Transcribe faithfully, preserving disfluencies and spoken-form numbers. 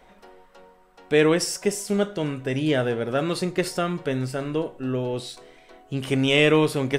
Pero es que es una tontería, de verdad. No sé en qué están pensando los ingenieros o en qué